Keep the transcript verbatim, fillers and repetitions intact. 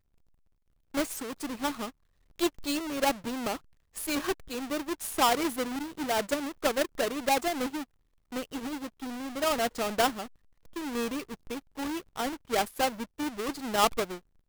ਮੈਂ ਸੋਚ ਰਿਹਾ ਹਾਂ ਕਿ ਕੀ ਮੇਰਾ ਬੀਮਾ ਸਿਹਤ ਕੇਂਦਰ ਵਿੱਚ ਸਾਰੇ ਜ਼ਰੂਰੀ ਇਲਾਜਾਂ ਨੂੰ ਕਵਰ ਕਰੇਗਾ ਜਾਂ ਨਹੀਂ। ਮੈਂ ਇਹ ਯਕੀਨੀ ਬਣਾਉਣਾ ਚਾਹੁੰਦਾ ਹਾਂ ਕਿ ਮੇਰੇ ਉੱਤੇ ਕੋਈ ਅਣਕਿਆਸਾ ਵਿੱਤੀ ਬੋਝ ਨਾ ਪਵੇ।